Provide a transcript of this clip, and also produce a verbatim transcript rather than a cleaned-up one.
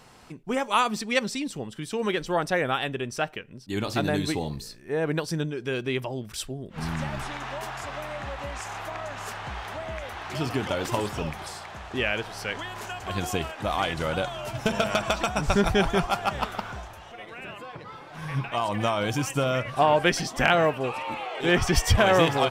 We have obviously we haven't seen Swarms because we saw them against Ryan Taylor and that ended in seconds. Yeah, we've not seen and the new we, Swarms. Yeah, we've not seen the the, the evolved Swarms. This was good though. It's wholesome. Yeah, this was sick. I can see that I enjoyed it. Yeah. Oh no! Is this the? Oh, this is terrible. This is terrible.